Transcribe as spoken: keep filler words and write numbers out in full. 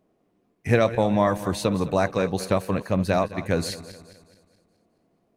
hit up Omar for some of the Black Label stuff when it comes out, because